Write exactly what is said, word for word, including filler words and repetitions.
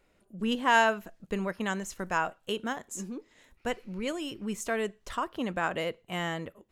We have been working on this for about eight months, mm-hmm. but really we started talking about it and